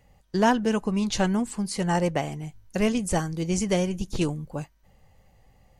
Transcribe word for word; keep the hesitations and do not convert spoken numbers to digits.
L'albero comincia a non funzionare bene, realizzando i desideri di chiunque.